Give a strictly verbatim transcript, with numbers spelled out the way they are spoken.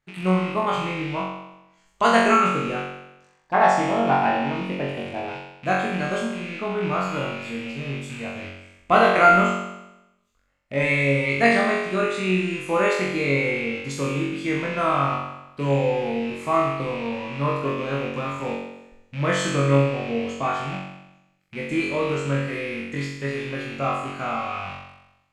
το κοινωνικό μας μήνυμα. Πάντα κράνος, παιδιά. Καλά, σίγουρα, αλλά νομίζω ότι υπάρχει κάτι καλά. Εντάξει, να δώσουμε το κοινωνικό μήνυμα, ας το δώσουμε τη ζωή μας, δεν είναι τους ενδιαφέρει. Πάντα κράνος. Ε, εντάξει, άμα έχετε την όρεξη, φορέστε και τη στολή. Είχε εμένα το φαν, το νότικο το έργο που έχω, μου έσωσε τον νόμο από σπάσιμο. Γιατί όντως μέχρι τρεις τέσσερις μέρες μετά αφού είχα